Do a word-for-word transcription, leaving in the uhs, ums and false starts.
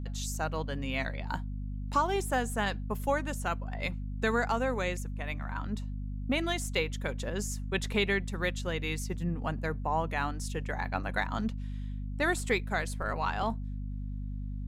settled in the area. Polly says that before the subway, there were other ways of getting around, mainly stagecoaches, which catered to rich ladies who didn't want their ball gowns to drag on the ground. There were streetcars for a while.